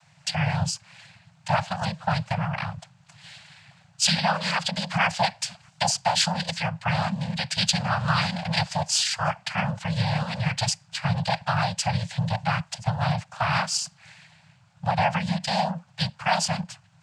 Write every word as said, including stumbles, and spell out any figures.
materials definitely point them around. So you don't have to be perfect, especially if you're brand new to teaching online and if it's short term for you and you're just trying to get by till you can get back to the live class. Whatever you do, be present.